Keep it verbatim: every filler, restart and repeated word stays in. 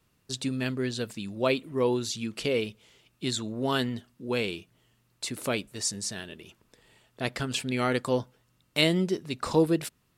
as do members of the White Rose U K, is one way to fight this insanity. That comes from the article, End the COVID